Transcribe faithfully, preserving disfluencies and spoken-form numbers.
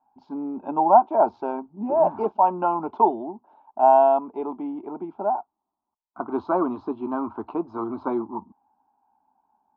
and, and all that jazz. So yeah, yeah. if I'm known at all, um, it'll be it'll be for that. I could just say when you said you're known for kids, I was going to say, well,